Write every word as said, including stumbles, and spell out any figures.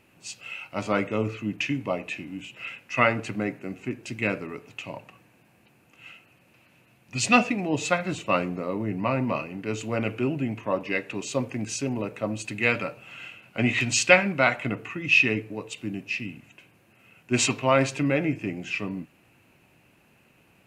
as I go through two by twos, trying to make them fit together at the top. There's nothing more satisfying, though, in my mind, as when a building project or something similar comes together, and you can stand back and appreciate what's been achieved. This applies to many things, from